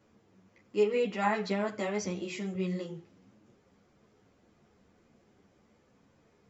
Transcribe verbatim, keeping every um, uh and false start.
Gateway Drive, Gerald Terrace and Yishun Green Link